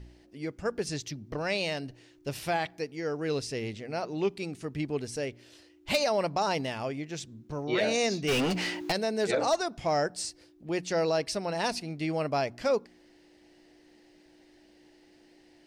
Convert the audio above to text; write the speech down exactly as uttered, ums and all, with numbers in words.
Your purpose is to brand the fact that you're a real estate agent. You're not looking for people to say, hey, I want to buy now. You're just branding. Yes. And then there's yep. other parts which are like someone asking, do you want to buy a Coke?